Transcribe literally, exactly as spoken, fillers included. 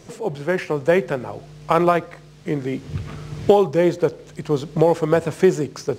Observational data now, unlike in the old days that it was more of a metaphysics that